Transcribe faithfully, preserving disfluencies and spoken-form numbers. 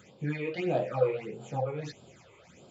you you think like oh you from primary